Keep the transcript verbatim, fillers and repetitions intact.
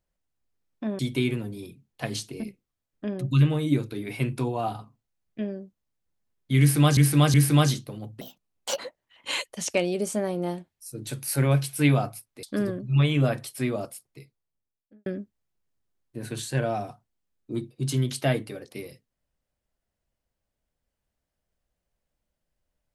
うん。聞いているのに対しうん。て、どうん。こでもいいよという返答は、うん。許すまじ、許すまじ、許すまじと思って、確かに許せないね。そう、ちょっとそれはきついわ、つって、ちょっとどこうん。でもいいわ、きついわ、つって。うん。で、そしたら、う、うちに来たいって言われて、